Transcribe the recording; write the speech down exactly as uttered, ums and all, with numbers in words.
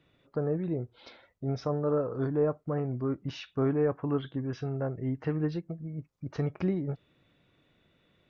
da ne bileyim insanlara öyle yapmayın, bu iş böyle yapılır gibisinden eğitebilecek nitelikli